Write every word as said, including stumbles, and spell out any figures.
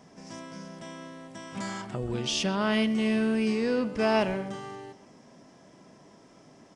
I wish I knew you better.